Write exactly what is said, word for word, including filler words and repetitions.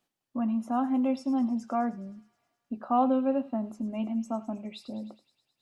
When he saw Henderson and his garden, he called over the fence and made himself understood.